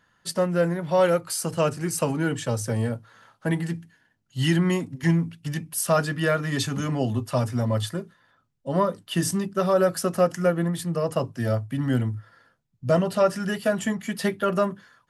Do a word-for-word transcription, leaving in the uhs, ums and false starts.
açıdan değerlendirip hala kısa tatili savunuyorum şahsen ya. Hani gidip yirmi gün gidip sadece bir yerde yaşadığım oldu tatil amaçlı. Ama kesinlikle hala kısa tatiller benim için daha tatlı ya. Bilmiyorum. Ben o tatildeyken çünkü tekrardan